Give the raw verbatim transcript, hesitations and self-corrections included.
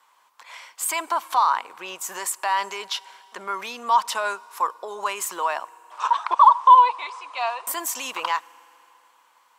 Semper Fi reads this bandage, the Marine motto for always loyal. Oh, here she goes. Since leaving